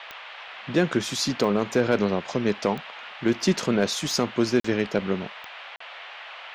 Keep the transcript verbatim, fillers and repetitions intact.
Bien que suscitant l'intérêt dans un premier temps, le titre n'a su s'imposer véritablement.